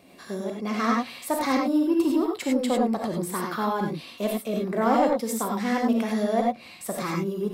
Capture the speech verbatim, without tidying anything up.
เฮิร์ตซ์นะคะสถานีวิทยุชุมชนปฐมสาคร เอฟ เอ็ม หนึ่งศูนย์หกจุดสองห้า เมกะเฮิรตซ์สถานี